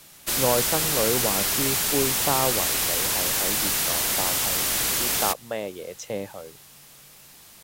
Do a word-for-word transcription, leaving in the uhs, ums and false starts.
外甥女話支灰花圍尾係喺元朗，但係唔知搭咩野車去